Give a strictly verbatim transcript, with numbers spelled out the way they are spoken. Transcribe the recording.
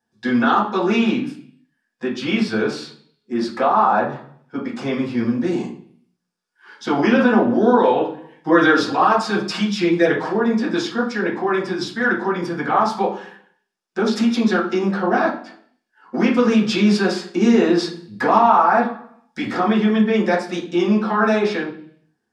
do not believe that Jesus is God who became a human being. So we live in a world where there's lots of teaching that according to the Scripture and according to the Spirit, according to the gospel, those teachings are incorrect. We believe Jesus is God become a human being. That's the incarnation.